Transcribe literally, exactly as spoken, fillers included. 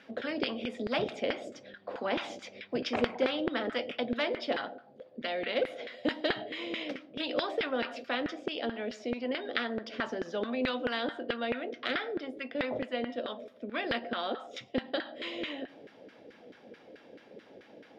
including his latest, Quest, which is a Dane Maddock adventure. There it is. He also writes fantasy under a pseudonym and has a zombie novel out at the moment, and is the co-presenter of Thrillercast.